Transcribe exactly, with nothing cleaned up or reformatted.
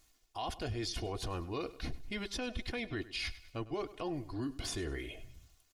After his wartime work, he returned to Cambridge and worked on group theory.